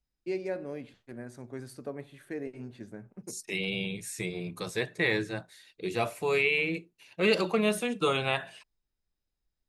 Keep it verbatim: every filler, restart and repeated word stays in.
E aí à noite, né? São coisas totalmente diferentes, né? Sim, sim, com certeza. Eu já fui. Eu, eu conheço os dois, né?